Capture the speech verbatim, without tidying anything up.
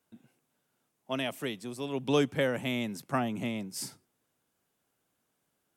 on our fridge. It was a little blue pair of hands, praying hands.